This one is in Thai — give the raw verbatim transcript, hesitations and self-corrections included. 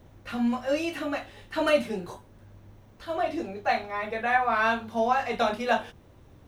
ทำเอ้ยทำไมทำไมถึงทำไมถึงแต่งงานกันได้วะเพราะว่าไอตอนที่เรา